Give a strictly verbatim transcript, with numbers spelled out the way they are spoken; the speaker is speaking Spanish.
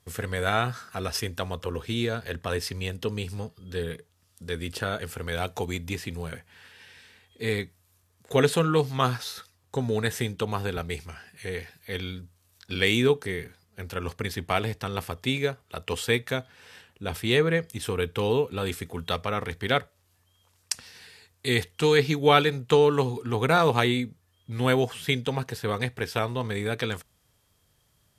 enfermedad, a la sintomatología, el padecimiento mismo de, de dicha enfermedad COVID diecinueve. Eh, ¿Cuáles son los más comunes síntomas de la misma? Eh, el leído que entre los principales están la fatiga, la tos seca, la fiebre y sobre todo la dificultad para respirar. Esto es igual en todos los, los grados. Hay nuevos síntomas que se van expresando a medida que la enfermedad